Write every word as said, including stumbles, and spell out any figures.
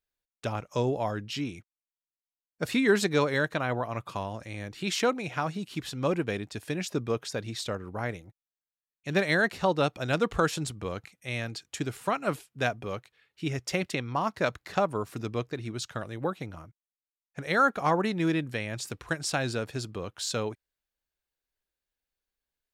dot org. A few years ago, Eric and I were on a call, and he showed me how he keeps motivated to finish the books that he started writing. And then Eric held up another person's book, and to the front of that book, he had taped a mock-up cover for the book that he was currently working on. And Eric already knew in advance the print size of his book, so